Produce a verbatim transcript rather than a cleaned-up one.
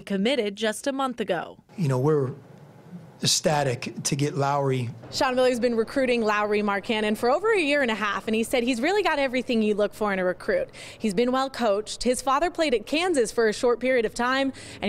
committed just a month ago. You know, we're ecstatic to get Lauri. Sean Miller's been recruiting Lauri Markkanen for over a year and a half, and he said he's really got everything you look for in a recruit. He's been well coached. His father played at Kansas for a short period of time, and